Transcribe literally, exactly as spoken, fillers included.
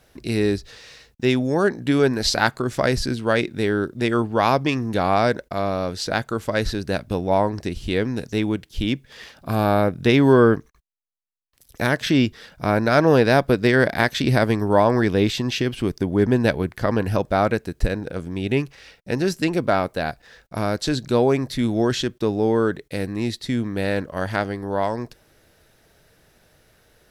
is they weren't doing the sacrifices right. They're they're robbing God of sacrifices that belong to Him that they would keep. Uh, they were actually uh, not only that, but they were actually having wrong relationships with the women that would come and help out at the tent of meeting. And just think about that. Uh, just going to worship the Lord, and these two men are having wrong